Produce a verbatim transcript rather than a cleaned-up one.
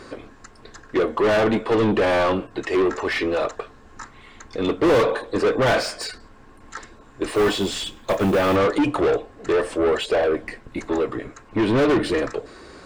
You have gravity pulling down, the table pushing up. And the book is at rest. The forces up and down are equal, therefore static equilibrium. Here's another example.